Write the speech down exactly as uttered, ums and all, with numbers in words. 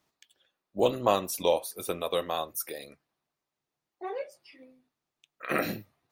One man's loss is another man's gain. That is true.